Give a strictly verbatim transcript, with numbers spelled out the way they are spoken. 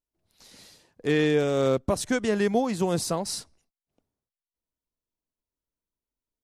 Et euh, parce que bien les mots, ils ont un sens.